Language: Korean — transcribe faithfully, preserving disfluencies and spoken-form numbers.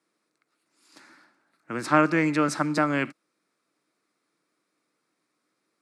여러분, 사도행전 삼 장을